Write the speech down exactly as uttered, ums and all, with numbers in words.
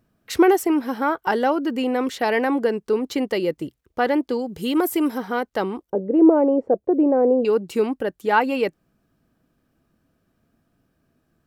लक्ष्मणसिंहः अलौद् दीनं शरणं गन्तुं चिन्तयति, परन्तु भीमसिंहः तं अग्रिमाणि सप्त दिनानि योद्धुं प्रत्याययत्।